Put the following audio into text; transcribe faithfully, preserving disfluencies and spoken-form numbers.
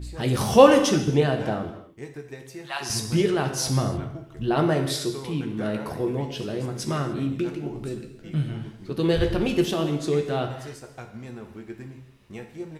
היכולת של בני אדם להסביר לעצמם למה הם סוטים מהעקרונות שלהם עצמם היא בלתי מוגבלת. זאת אומרת, תמיד אפשר למצוא את ה...